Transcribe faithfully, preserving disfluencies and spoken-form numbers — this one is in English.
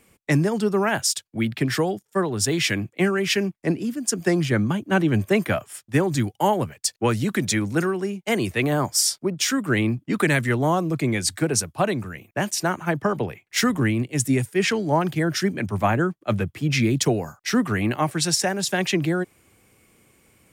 And they'll do the rest. Weed control, fertilization, aeration, and even some things you might not even think of. They'll do all of it, while you can do literally anything else. With TruGreen, you can have your lawn looking as good as a putting green. That's not hyperbole. TruGreen is the official lawn care treatment provider of the P G A Tour. TruGreen offers a satisfaction guarantee.